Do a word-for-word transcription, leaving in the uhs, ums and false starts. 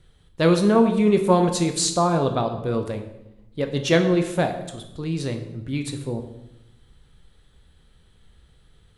There was no uniformity of style about the building, yet the general effect was pleasing and beautiful.